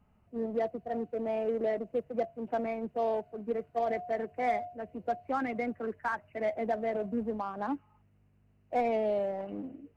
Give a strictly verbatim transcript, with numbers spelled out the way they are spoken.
inviati tramite mail, richieste di appuntamento col direttore, perché la situazione dentro il carcere è davvero disumana. E